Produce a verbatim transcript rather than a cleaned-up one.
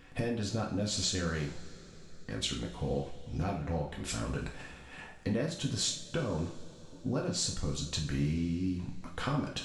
"Hand is not necessary," answered Nicole, not at all confounded. "And as to the stone, let us suppose it to be a comet.